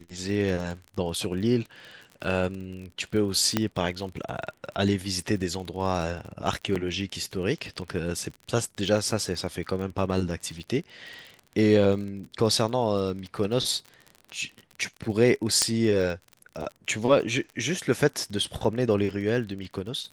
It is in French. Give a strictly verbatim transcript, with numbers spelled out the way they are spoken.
localisé euh, dans, sur l'île. Euh, tu peux aussi, par exemple, a- aller visiter des endroits euh, archéologiques historiques. Donc, euh, c'est ça, c'est- déjà ça, c'est ça fait quand même pas mal d'activités. Et euh, concernant euh, Mykonos, tu, tu pourrais aussi, euh, ah, tu vois, ju- juste le fait de se promener dans les ruelles de Mykonos.